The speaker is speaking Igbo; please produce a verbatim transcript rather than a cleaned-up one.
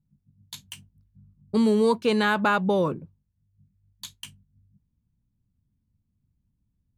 ụmụ nwoke na-agba bọọlụ